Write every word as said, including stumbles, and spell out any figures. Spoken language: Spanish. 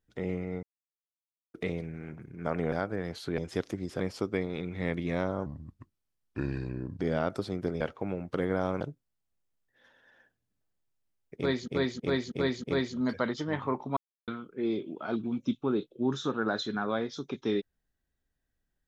eh, en la universidad de estudiar en ciencia artificial, esto de ingeniería eh, de datos e inteligencia como un pregrado, ¿no? En, Pues, en, pues, en, pues, en, pues, en- pues me parece mejor como eh, algún tipo de curso relacionado a eso que te